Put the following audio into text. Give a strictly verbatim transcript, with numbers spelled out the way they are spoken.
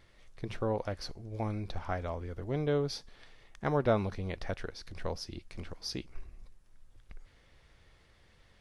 Control X one to hide all the other windows, and we're done looking at Tetris. Control C, Control C.